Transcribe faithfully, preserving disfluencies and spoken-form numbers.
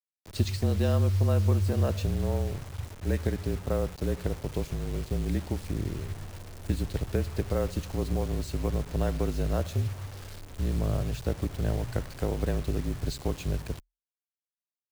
Всички се надяваме по най-бързия начин, но лекарите правят, лекаря по-точно Валентин Великов и физиотерапевтите правят всичко възможно да се върнат по най-бързия начин. Има неща, които няма как така във времето да ги прескочим.